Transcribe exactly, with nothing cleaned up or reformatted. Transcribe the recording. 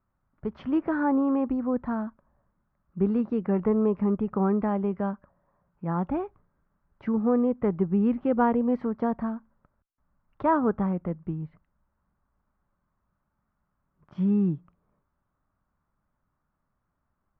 पिछली कहानी में भी वो था, बिल्ली की गर्दन में घंटी कौन डालेगा। याद है, चूहों ने तदबीर के बारे में सोचा था। क्या होता है तदबीर? जी,